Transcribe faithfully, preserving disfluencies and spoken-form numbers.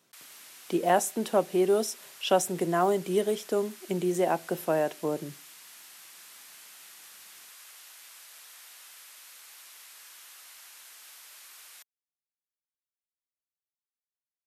Die ersten Torpedos schossen genau in die Richtung, in die sie abgefeuert wurden.